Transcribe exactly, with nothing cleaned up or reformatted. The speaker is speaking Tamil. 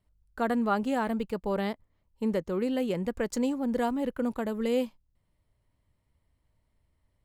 கடன் வாங்கி ஆரம்பிக்க போறேன். இந்த தொழில்ல எந்த பிரச்சனையும் வந்துராம இருக்கணும் கடவுளே.